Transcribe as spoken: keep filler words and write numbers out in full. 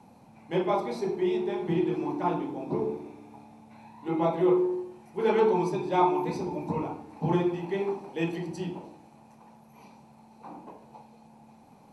Mais parce que ce pays est un pays de montage de complot, le Patriote, vous avez commencé déjà à monter ce complot-là pour indiquer les victimes.